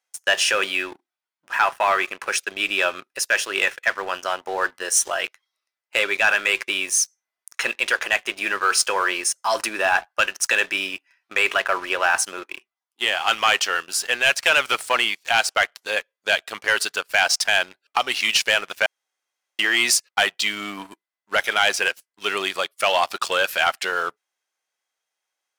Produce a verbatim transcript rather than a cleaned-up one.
that show you how far you can push the medium, especially if everyone's on board this, like, hey, we gotta make these con- interconnected universe stories. I'll do that, but it's gonna be made like a real-ass movie. Yeah, on my terms. And that's kind of the funny aspect that, that compares it to Fast ten. I'm a huge fan of the Fast series. I do recognize that it literally like fell off a cliff after